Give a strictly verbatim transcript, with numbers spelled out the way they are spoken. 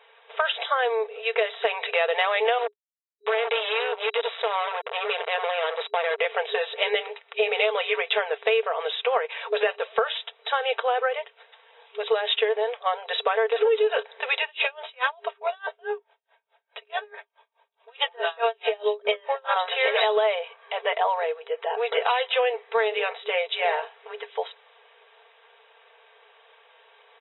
first time you guys sang together. Now, I know, Brandy, you, you did a song with Amy and Emily on Despite Our Differences, and then Amy and Emily, you returned the favor on the story. Was that the first time you collaborated? Was last year then on Despite Our Differences? Did we do the, did we do the show in Seattle before that? No? Together? We did the show in Seattle in, um, in L A at the El Rey. We did that. We did. I joined Brandy on stage, yeah. yeah. We did full